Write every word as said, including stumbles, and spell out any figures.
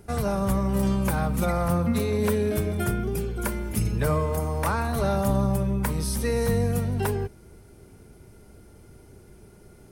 How long I've loved you, you know I love you still.